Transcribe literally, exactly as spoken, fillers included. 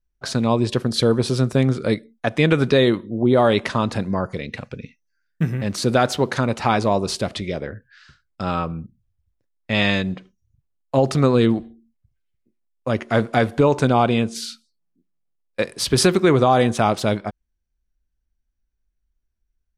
and all these different services and things, like at the end of the day, we are a content marketing company. Mm-hmm. And so that's what kind of ties all this stuff together. Um, and ultimately, like I've, I've built an audience specifically with Audience Apps. I've,